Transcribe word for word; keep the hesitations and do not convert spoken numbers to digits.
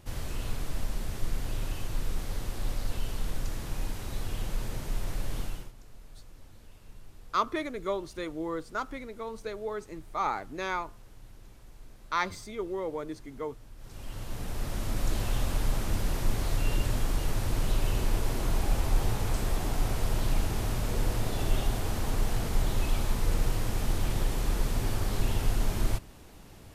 I'm picking the Golden State Warriors. Not picking the Golden State Warriors in five. Now, I see a world where this could go.